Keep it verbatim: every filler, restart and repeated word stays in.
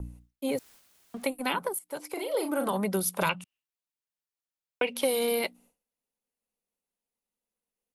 Isso. Não tem nada assim, tanto que eu nem lembro o nome dos pratos. Porque